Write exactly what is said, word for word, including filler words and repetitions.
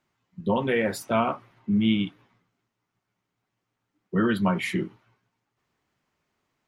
¿Dónde está mi... Where is my shoe?